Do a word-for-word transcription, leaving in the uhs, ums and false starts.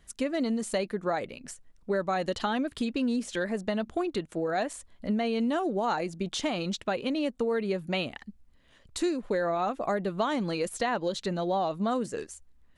It's given in the sacred writings, whereby the time of keeping Easter has been appointed for us, and may in no wise be changed by any authority of man, two whereof are divinely established in the law of Moses.